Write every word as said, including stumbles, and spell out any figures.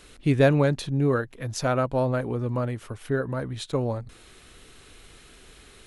He then went to Newark and sat up all night with the money for fear it might be stolen.